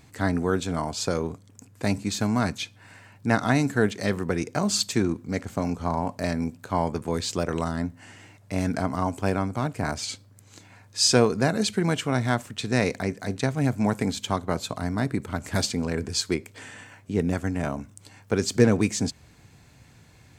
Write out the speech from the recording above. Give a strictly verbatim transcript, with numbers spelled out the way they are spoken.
kind words and all. So thank you so much. Now, I encourage everybody else to make a phone call and call the voice letter line, and um, I'll play it on the podcast. So that is pretty much what I have for today. I, I definitely have more things to talk about, so I might be podcasting later this week. You never know. But it's been a week since